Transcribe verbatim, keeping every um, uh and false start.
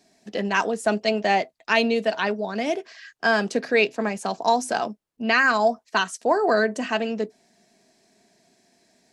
And that was something that I knew that I wanted um, to create for myself also. Now, fast forward to having the